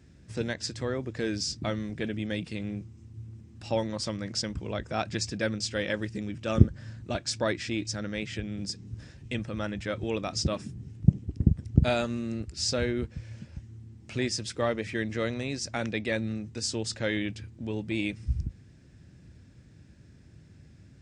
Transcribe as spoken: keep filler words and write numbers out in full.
for the next tutorial, because I'm going to be making Pong or something simple like that, just to demonstrate everything we've done, like sprite sheets, animations, input manager, all of that stuff. Um, so please subscribe if you're enjoying these, and again, the source code will be